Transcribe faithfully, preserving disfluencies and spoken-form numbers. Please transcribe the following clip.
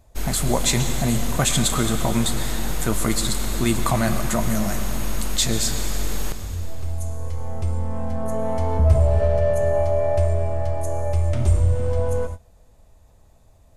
Thanks for watching. Any questions, queries or problems, feel free to just leave a comment or drop me a line. Cheers.